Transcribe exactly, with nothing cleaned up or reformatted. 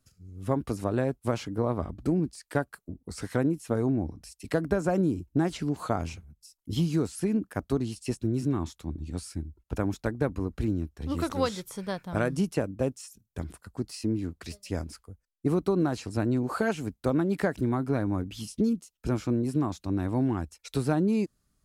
вам позволяет ваша голова обдумать, как сохранить свою молодость. И когда за ней начал ухаживать ее сын, который, естественно, не знал, что он ее сын, потому что тогда было принято, ну, как водится, да, там. родить и отдать там, в какую-то семью крестьянскую. И вот он начал за ней ухаживать, то она никак не могла ему объяснить, потому что он не знал, что она его мать, что за ней